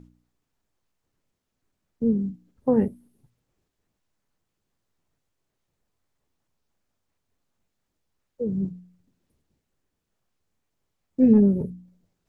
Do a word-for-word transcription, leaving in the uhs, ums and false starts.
うん。はい。うん。うん。